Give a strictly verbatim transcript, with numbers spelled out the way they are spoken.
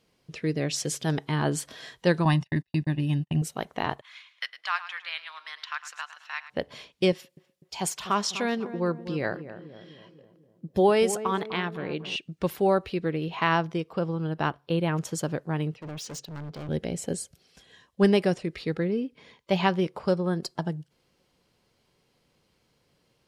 through their system as they're going through puberty and things like that. Doctor Daniel Amen talks about the fact that if testosterone were beer, boys on average before puberty have the equivalent of about eight ounces of it running through their system on a daily basis. When they go through puberty, they have the equivalent of a